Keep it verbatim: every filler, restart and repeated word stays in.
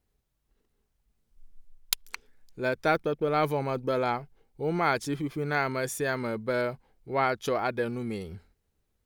Le takpekpe la vɔ megbe la, womaa tsi ƒiƒi na ame sia ame be woatsɔ aɖe nu mee.